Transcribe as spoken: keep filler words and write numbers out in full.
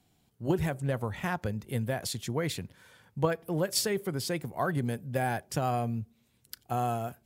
would have never happened in that situation. But let's say, for the sake of argument, that um, uh,